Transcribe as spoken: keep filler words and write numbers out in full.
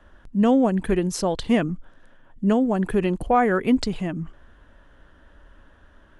No one could insult him. No one could inquire into him.